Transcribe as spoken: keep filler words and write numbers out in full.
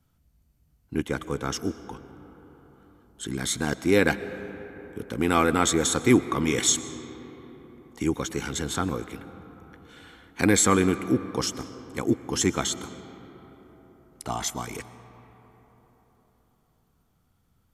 Nyt jatkoi taas ukko. Sillä sinä tiedä, että minä olen asiassa tiukka mies. Tiukasti hän sen sanoikin. Hänessä oli nyt ukkosta ja ukkosikasta. Taas vaiettiin.